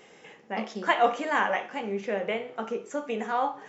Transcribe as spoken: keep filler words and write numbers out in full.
like quite okay lah like quite neutral then okay so bin hao